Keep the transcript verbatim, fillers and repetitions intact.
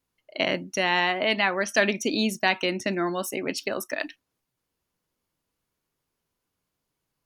And, uh, and now we're starting to ease back into normalcy, which feels good.